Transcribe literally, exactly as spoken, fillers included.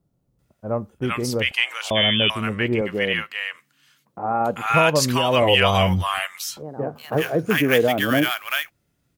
I don't speak I don't English. Speak English when I'm making, I'm a, making video a video game. Uh, just call, uh, them, just call yellow them yellow limes. limes. You know, yeah. Yeah. I, I think I, you're right I think on. You're right I, on. When I